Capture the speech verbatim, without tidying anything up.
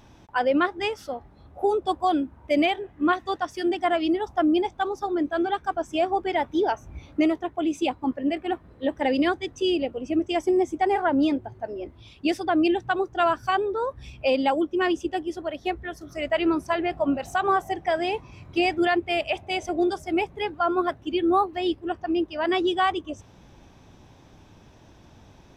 Además de eso, junto con tener más dotación de carabineros, también estamos aumentando las capacidades operativas de nuestras policías, comprender que los, los carabineros de Chile, Policía de Investigación, necesitan herramientas también. Y eso también lo estamos trabajando. En la última visita que hizo, por ejemplo, el subsecretario Monsalve, conversamos acerca de que durante este segundo semestre vamos a adquirir nuevos vehículos también que van a llegar y que